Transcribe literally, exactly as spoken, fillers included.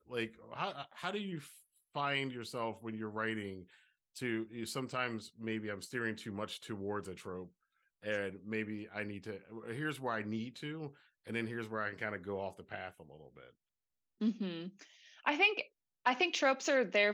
like how how do you find yourself when you're writing to you sometimes maybe I'm steering too much towards a trope and maybe I need to here's where I need to and then here's where I can kind of go off the path a little bit. Mm-hmm. I think I think tropes are there